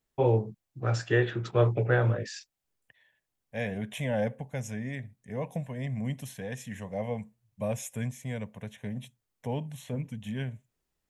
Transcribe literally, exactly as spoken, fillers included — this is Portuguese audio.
Pô, basquete eu costumava acompanhar mais. É, eu tinha épocas aí, eu acompanhei muito o C S, jogava bastante, sim, era praticamente todo santo dia.